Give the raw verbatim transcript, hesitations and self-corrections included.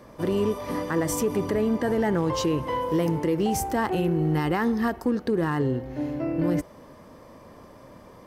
abril a las siete y treinta de la noche, la entrevista en Naranja Cultural. Nuestra